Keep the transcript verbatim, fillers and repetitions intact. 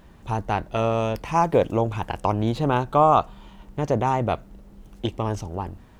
ผ่าตัดเอ่อถ้าเกิดลงผ่าตัดตอนนี้ใช่ไหมก็น่าจะได้แบบอีกประมาณสองวัน